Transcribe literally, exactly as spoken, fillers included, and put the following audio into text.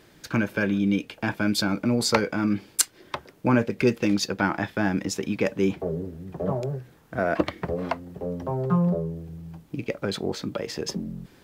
It's kind of fairly unique F M sound. And also um, one of the good things about F M is that you get the uh, you get those awesome basses.